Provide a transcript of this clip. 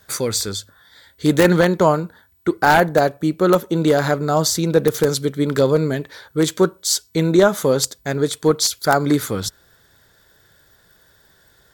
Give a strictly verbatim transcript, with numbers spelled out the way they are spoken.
forces. He then went on to add that people of India have now seen the difference between government which puts India first and which puts family first.